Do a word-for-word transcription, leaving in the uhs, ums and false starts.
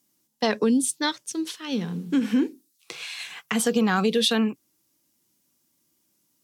Bei uns noch zum Feiern. Mhm. Also genau, wie du schon